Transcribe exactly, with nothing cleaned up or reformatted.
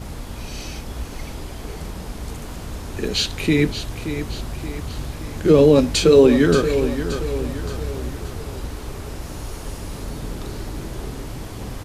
Just keep, keep, keep, go until you're, until you're